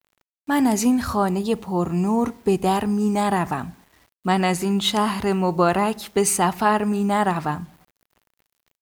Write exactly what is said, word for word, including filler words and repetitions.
من از این خانه پرنور به در می نروم. من از این شهر مبارک به سفر می نروم.